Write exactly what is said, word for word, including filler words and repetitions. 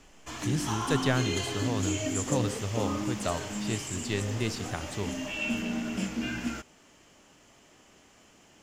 平时在家里的时候呢，有空的时候会找些时间练习打坐。